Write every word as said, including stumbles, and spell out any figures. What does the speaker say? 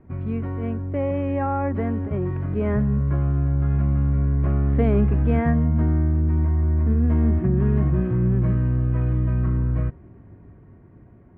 If you think they are, then think again. Think again. Mm-hmm.